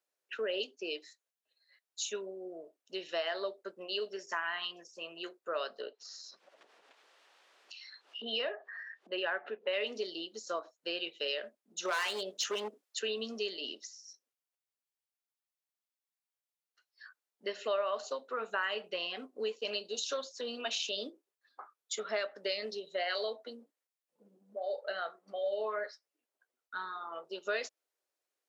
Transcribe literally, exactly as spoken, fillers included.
creative to develop new designs and new products. Here, they are preparing the leaves of vetiver, drying and trim, trimming the leaves. The floor also provides them with an industrial sewing machine to help them developing more, uh, more uh, diverse